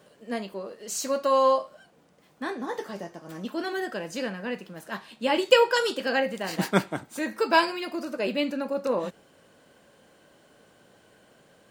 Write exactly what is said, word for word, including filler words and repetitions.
何こう仕事な ん, なんて書いてあったかな、ニコ生だから字が流れてきますか、あ、やり手おかみって書かれてたんだすっごい番組のこととかイベントのことを